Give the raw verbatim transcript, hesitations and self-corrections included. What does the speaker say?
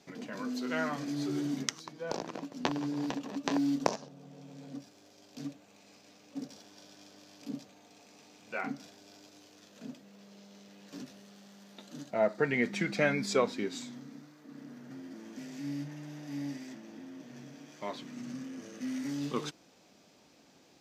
And the camera upside down so that you can see that. That. Uh, printing at two ten Celsius. Awesome. Looks